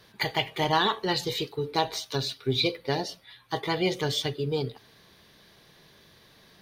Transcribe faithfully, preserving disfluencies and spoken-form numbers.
Detectarà les dificultats dels projectes a través del seguiment